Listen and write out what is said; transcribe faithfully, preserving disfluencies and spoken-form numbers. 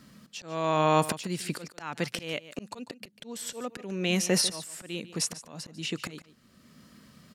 Faccio, faccio difficoltà, perché un conto è che tu solo per un mese soffri questa cosa e dici ok,